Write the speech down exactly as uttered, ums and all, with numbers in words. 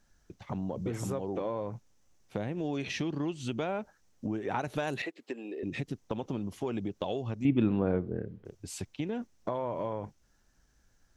بتحم... بالظبط بيحمروه. اه. فاهم؟ ويحشوا الرز بقى. وعارف بقى الحته ال- الحته الطماطم اللي من فوق اللي بيقطعوها دي بالم... بالسكينه. اه اه.